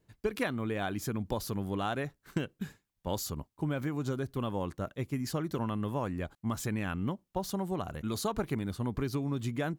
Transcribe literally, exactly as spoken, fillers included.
Perché hanno le ali se non possono volare? Possono, come avevo già detto una volta, è che di solito non hanno voglia, ma se ne hanno, possono volare. Lo so perché me ne sono preso uno gigante